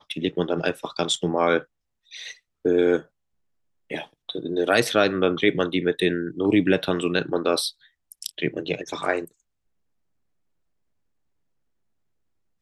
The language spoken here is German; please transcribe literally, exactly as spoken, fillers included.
Die legt man dann einfach ganz normal äh, ja, in den Reis rein und dann dreht man die mit den Nori-Blättern, so nennt man das, dreht man die einfach ein.